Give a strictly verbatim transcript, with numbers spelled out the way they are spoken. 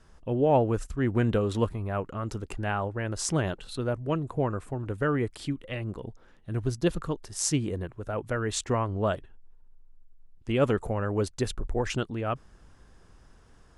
A wall with three windows looking out onto the canal ran aslant, so that one corner formed a very acute angle, and it was difficult to see in it without very strong light. The other corner was disproportionately up.